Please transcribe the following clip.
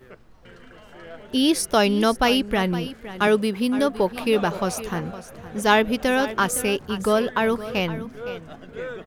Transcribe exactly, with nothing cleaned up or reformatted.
ই স্তন্যপায়ী প্ৰাণী আৰু বিভিন্ন পক্ষীৰ বাসস্থান, যাৰ ভিতৰত আছে ঈগল আৰু শেন।